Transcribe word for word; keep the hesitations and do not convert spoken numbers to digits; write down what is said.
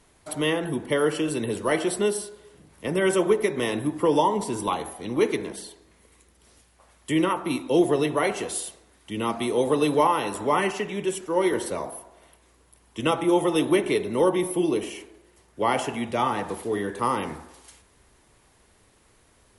man who perishes in his righteousness, and there is a wicked man who prolongs his life in wickedness. Do not be overly righteous. Do not be overly wise. Why should you destroy yourself? Do not be overly wicked, nor be foolish. Why should you die before your time?